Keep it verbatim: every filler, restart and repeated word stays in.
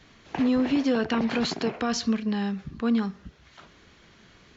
Не увидела, там просто пасмурная, понял?